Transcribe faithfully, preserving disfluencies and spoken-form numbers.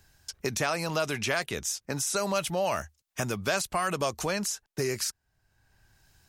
Italian leather jackets, and so much more. And the best part about Quince, they ex-